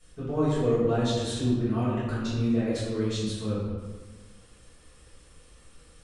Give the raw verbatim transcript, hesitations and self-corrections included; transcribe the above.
The boys were obliged to stoop in order to continue their explorations further.